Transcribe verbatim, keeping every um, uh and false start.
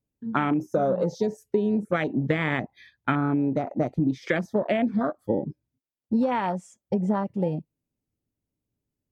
Um, so it's just things like that, um, that, that can be stressful and hurtful. Yes, exactly.